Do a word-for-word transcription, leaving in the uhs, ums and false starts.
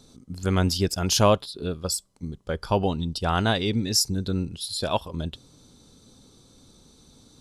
wenn man sich jetzt anschaut, was mit bei Cowboy und Indianer eben ist, ne, dann ist es ja auch im Endeffekt